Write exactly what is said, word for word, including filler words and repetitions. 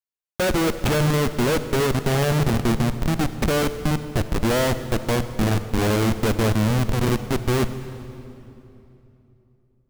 Federal generals let their norms and the repeated characters of the last of us not words that are usually produced.